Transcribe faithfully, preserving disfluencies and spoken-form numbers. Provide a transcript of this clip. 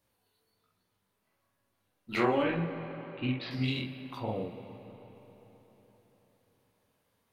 Drawing keeps me calm.